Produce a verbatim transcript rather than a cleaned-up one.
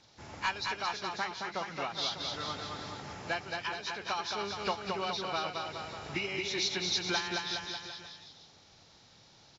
Alistair Castle, thanks for talking to us. That was Alistair Castle talking to us about B A E Systems plans.